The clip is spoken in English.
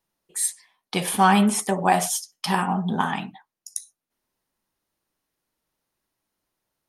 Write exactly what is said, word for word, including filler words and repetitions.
defines the west town line.